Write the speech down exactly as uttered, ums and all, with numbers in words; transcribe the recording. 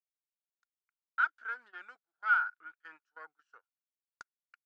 Apra mmienu gu hɔ a nkentoa gu so.